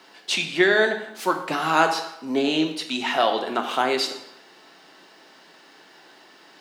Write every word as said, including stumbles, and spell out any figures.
to yearn for God's name to be held in the highest